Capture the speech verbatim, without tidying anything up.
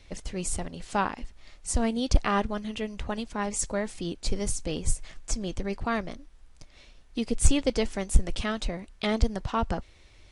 of three hundred seventy-five, so I need to add one hundred twenty-five square feet to this space to meet the requirement. You could see the difference in the counter and in the pop-up.